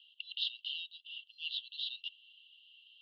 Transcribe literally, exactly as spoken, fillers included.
Сантьяго, имеется в виду Санчо.